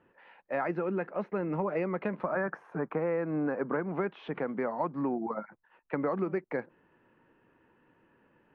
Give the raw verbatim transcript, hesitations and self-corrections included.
آه، عايز اقول لك اصلا ان هو ايام ما كان في اياكس كان ابراهيموفيتش كان بيقعد له كان بيقعد له دكه.